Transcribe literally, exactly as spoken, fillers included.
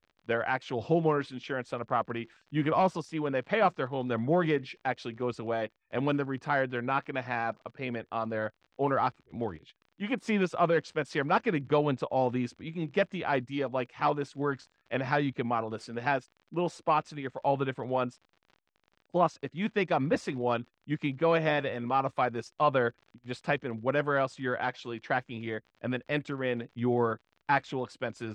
their actual homeowner's insurance on a property. You can also see when they pay off their home, their mortgage actually goes away. And when they're retired, they're not going to have a payment on their owner-occupant mortgage. You can see this other expense here. I'm not going to go into all these, but you can get the idea of like how this works and how you can model this. And it has little spots in here for all the different ones. Plus, if you think I'm missing one, you can go ahead and modify this other. You can just type in whatever else you're actually tracking here and then enter in your actual expenses